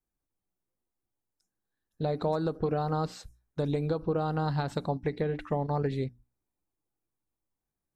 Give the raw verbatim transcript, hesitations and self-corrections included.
Like all the Puranas, the Linga Purana has a complicated chronology.